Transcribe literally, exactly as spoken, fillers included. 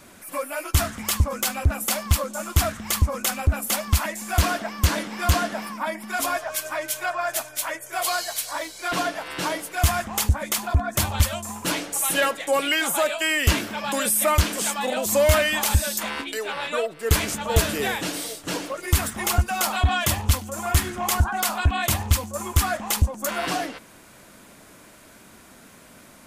Se atualiza aqui dos Santos Cruzões e o Broker dos Brokers. Conforme Deus te mandar, conforme a língua mandar, conforme o pai, conforme a mãe.